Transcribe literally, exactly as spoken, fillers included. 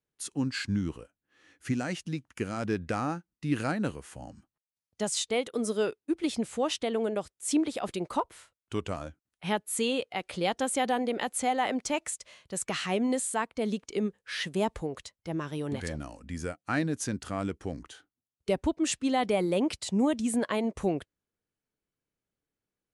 und Schnüre. Vielleicht liegt gerade da die reinere Form. Das stellt unsere üblichen Vorstellungen noch ziemlich auf den Kopf. Total. Herr C. erklärt das ja dann dem Erzähler im Text. Das Geheimnis, sagt er, liegt im Schwerpunkt der Marionette. Genau, dieser eine zentrale Punkt. Der Puppenspieler, der lenkt nur diesen einen Punkt.